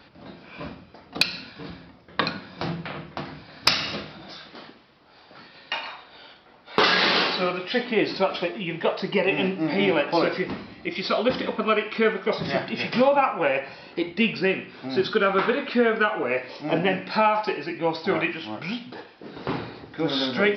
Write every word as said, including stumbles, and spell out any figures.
So the trick is to actually, you've got to get it and mm, peel mm, it. So it. If you if you sort of lift it up and let it curve across, if, yeah, you, if yeah. you go that way, it digs in. Mm. So it's going to have a bit of curve that way, mm. and then part it as it goes through, right, and it just right. goes straight.